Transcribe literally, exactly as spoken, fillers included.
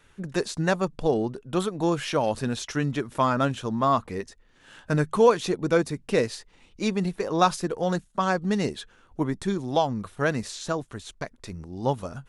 that's never pulled doesn't go short in a stringent financial market, and a courtship without a kiss, even if it lasted only five minutes, would be too long for any self-respecting lover.